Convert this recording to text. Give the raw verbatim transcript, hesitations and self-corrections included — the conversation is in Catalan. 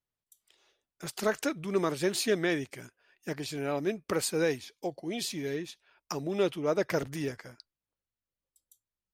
Es tracta d'una emergència mèdica, ja que generalment precedeix o coincideix amb una aturada cardíaca.